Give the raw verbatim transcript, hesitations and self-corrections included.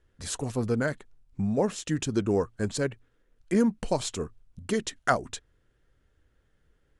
The scoff of the neck marched you to the door and said, "Impostor, get out."